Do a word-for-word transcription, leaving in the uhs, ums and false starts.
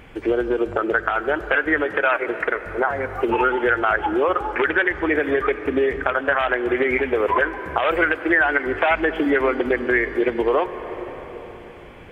இதுவரை தந்திரக்காக பிரதி அமைச்சராக இருக்கிற விநாயகர் முருகன் ஆகியோர் விடுதலை புலிகள் இயக்கத்திலே கடந்த காலங்களிலே இருந்தவர்கள். அவர்களிடத்திலே நாங்கள் விசாரணை செய்ய வேண்டும் என்று விரும்புகிறோம்.